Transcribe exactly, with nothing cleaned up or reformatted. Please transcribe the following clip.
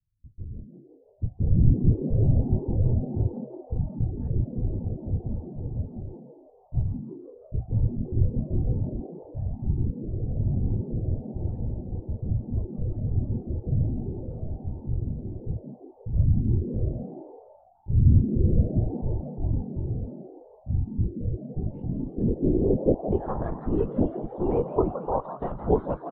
दिखाना चाहिए कि मैं कोई बहुत